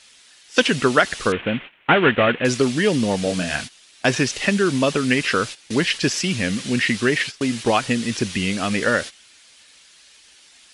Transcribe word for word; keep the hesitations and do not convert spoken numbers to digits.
Such a direct person I regard as the real normal man, as his tender mother nature wished to see him when she graciously brought him into being on the earth.